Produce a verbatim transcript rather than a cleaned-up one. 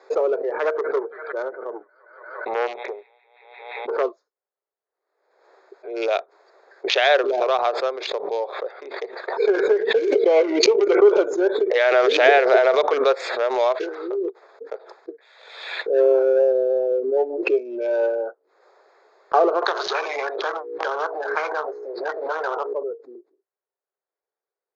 اقول لك هي حاجه تطلب يعني تطلب. ممكن بصلصه. لا مش عارف بصراحه، اصلا مش طباخ. يعني بتشوف بتاكلها ازاي؟ يعني انا مش عارف، انا باكل بس فاهم. واقف ممكن حاول افكر في سؤال يعني فاهم، جاوبني حاجه بس مش عارف ان انا فاضل